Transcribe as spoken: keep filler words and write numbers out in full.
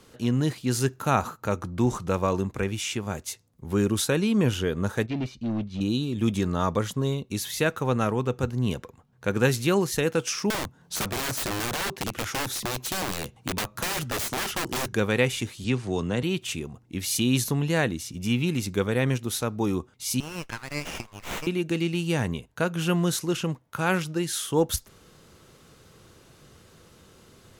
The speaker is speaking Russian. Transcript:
иных языках, как Дух давал им провещевать. В Иерусалиме же находились иудеи, люди набожные, из всякого народа под небом. Когда сделался этот шум, собрался народ и пришел в смятение, ибо каждый слышал их, говорящих его наречием, и все изумлялись и дивились, говоря между собою: «Сии говорящие или галилеяне? Как же мы слышим каждый собственный